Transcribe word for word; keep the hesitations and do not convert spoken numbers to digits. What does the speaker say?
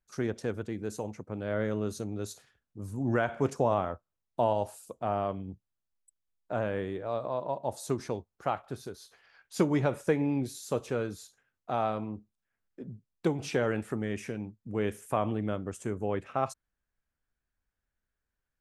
creativity, this entrepreneurialism, this repertoire of um, a, uh, of social practices. So we have things such as um, don't share information with family members to avoid hassle.